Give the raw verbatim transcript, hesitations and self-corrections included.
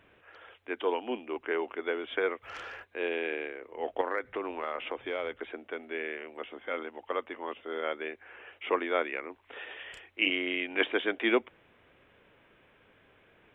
de todo o mundo, que é o que debe ser eh, o correcto nunha sociedade que se entende unha sociedade democrática, unha sociedade solidaria, non? E neste sentido